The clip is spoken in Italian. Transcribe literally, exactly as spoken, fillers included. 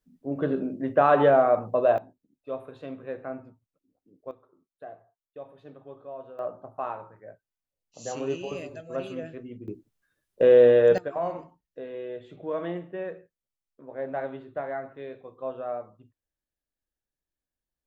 Comunque l l'Italia, vabbè, ti offre sempre tanti qualc cioè, ti offre sempre qualcosa da da fare perché abbiamo dei Sì, è posti che da secondo me sono morire. incredibili. Ehm, Da morire. però, ehm, sicuramente vorrei andare a visitare anche qualcosa di